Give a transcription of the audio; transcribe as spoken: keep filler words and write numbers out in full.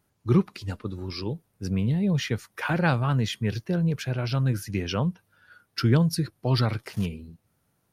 Grupki na podwórzu zmieniają się w karawany śmiertelnie przerażonych zwierząt, czujących pożar kniei.